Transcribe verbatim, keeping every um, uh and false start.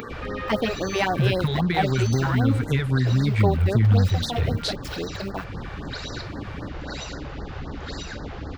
I think the reality is Columbia was born of every region of the United States.